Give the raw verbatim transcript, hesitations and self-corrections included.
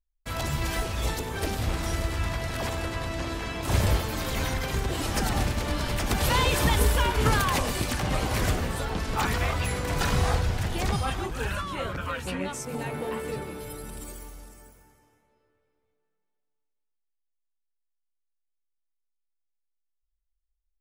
Nothing I won't do.